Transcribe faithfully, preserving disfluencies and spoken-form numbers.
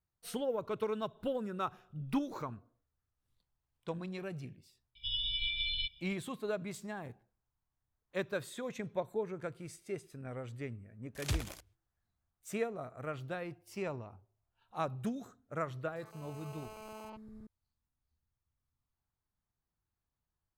слово, которое наполнено Духом, то мы не родились. И Иисус тогда объясняет, это все очень похоже, как естественное рождение. Никодим. Тело рождает тело, а дух рождает новый дух.